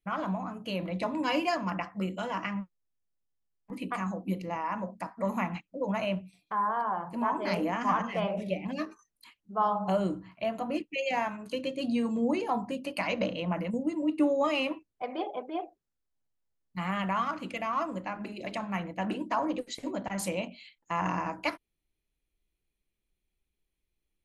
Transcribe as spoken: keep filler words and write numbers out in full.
Nó là món ăn kèm để chống ngấy đó, mà đặc biệt đó là ăn với thịt À, kho hột vịt là một cặp đôi hoàn hảo luôn đó em. à, Cái ra món này thế, á món hả, ăn làm kèm. đơn giản lắm. Vâng, Ừ, em có biết cái um, cái cái cái dưa muối không, cái cái cải bẹ mà để muối muối chua á em. em biết, em biết. À đó thì cái đó người ta bi ở trong này người ta biến tấu đi chút xíu, người ta sẽ à, cắt